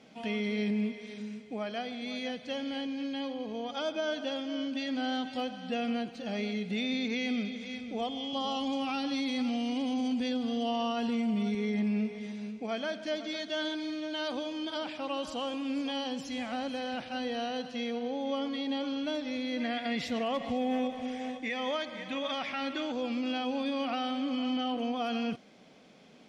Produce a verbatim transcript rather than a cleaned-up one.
ولن يتمنوه أبدا بما قدمت أيديهم والله عليم بالظالمين ولتجدنهم أحرص الناس على حياة ومن الذين أشركوا يود أحدهم لو يعمر ألف